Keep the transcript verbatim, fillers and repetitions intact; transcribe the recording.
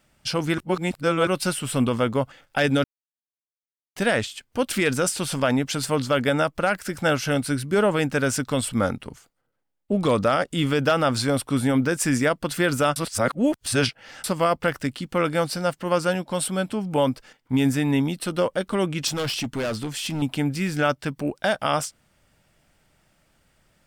wielopognieć do procesu sądowego, a jednocześnie treść potwierdza stosowanie przez Volkswagena praktyk naruszających zbiorowe interesy konsumentów. Ugoda i wydana w związku z nią decyzja potwierdza, że stosowała praktyki polegające na wprowadzaniu konsumentów w błąd, między innymi co do ekologiczności pojazdów z silnikiem diesla typu E A S